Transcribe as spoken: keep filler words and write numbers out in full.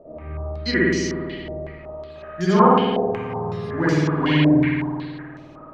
It's, you know, when, when